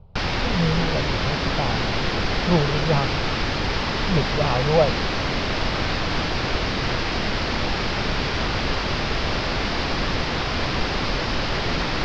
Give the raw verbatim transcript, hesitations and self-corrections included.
นี่อะไรอยู่ในที่ตารู้หรือยังหยุดยาวด้วย